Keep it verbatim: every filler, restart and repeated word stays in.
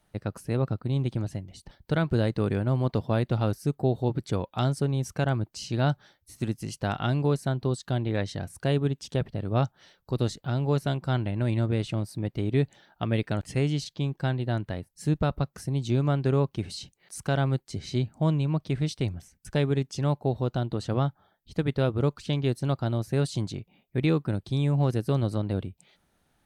正確性は確認できませんでした。トランプ大統領の元ホワイトハウス広報部長アンソニー・スカラムチ氏が設立した暗号資産投資管理会社スカイブリッジキャピタルは、今年暗号資産関連のイノベーションを進めているアメリカの政治資金管理団体スーパーパックスにじゅうまんドルを寄付し、スカラムチ氏本人も寄付しています。スカイブリッジの広報担当者は、人々はブロックチェーン技術の可能性を信じ、より多くの金融包摂を望んでおり、